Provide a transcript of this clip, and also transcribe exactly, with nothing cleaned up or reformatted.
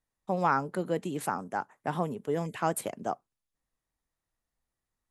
通往各个地方的，然后你不用掏钱的。